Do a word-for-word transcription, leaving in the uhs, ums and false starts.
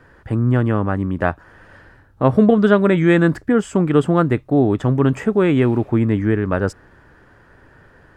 백 년여 만입니다. 어, 홍범도 장군의 유해는 특별수송기로 송환됐고 정부는 최고의 예우로 고인의 유해를 맞았습니다.